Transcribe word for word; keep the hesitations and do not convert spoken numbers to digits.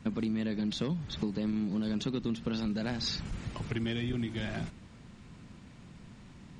La primera cançó, escoltem una cançó que tu ens presentaràs. La primera i única, eh?